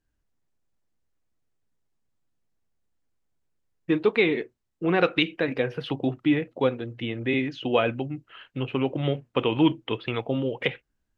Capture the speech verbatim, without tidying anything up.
Siento que un artista alcanza su cúspide cuando entiende su álbum no solo como producto, sino como